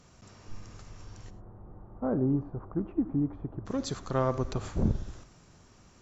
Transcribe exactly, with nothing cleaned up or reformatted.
алиса включи фиксики против кработов